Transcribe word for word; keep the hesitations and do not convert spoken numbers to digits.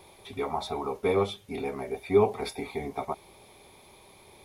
idiomas europeos y le mereció prestigio internacional.